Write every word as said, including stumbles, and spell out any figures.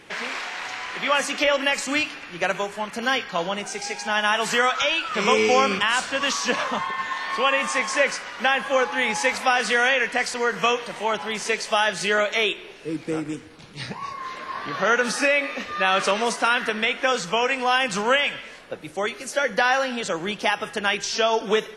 If you want to see Caleb next week, you got to vote for him tonight. Call one eight six six nine idol zero eight to vote for him after the show. It's one eight six six nine four three six five zero eight or text the word vote to four three six five zero eight. Hey, baby. You've heard him sing. Now it's almost time to make those voting lines ring. But before you can start dialing, here's a recap of tonight's show with